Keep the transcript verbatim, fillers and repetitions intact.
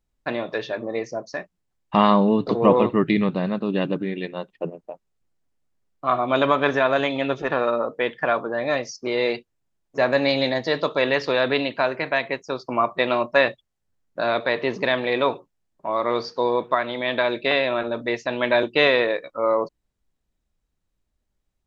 खाने होते हैं शायद मेरे हिसाब से। हाँ वो तो तो प्रॉपर वो प्रोटीन होता है ना, तो ज्यादा भी नहीं लेना अच्छा रहता। हाँ हाँ, मतलब अगर ज्यादा लेंगे तो फिर अ, पेट खराब हो जाएगा, इसलिए ज्यादा नहीं लेना चाहिए। तो पहले सोयाबीन निकाल के पैकेट से उसको माप लेना होता है। पैंतीस ग्राम ले लो और उसको पानी में डाल के, मतलब बेसन में डाल के